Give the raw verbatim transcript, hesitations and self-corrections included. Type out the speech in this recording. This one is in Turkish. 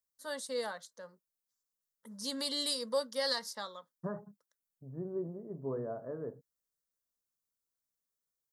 Son şeyi açtım. Cimilli İbo gel aşalım. Heh, Cimilli İbo ya evet.